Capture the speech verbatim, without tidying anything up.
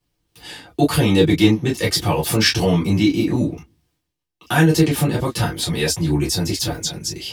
Ukraine beginnt mit Export von Strom in die E U. Ein Artikel von Epoch Times vom ersten Juli zweitausendzweiundzwanzig.